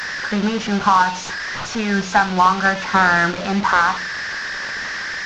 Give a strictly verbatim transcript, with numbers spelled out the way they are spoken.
cremation costs to some longer-term impact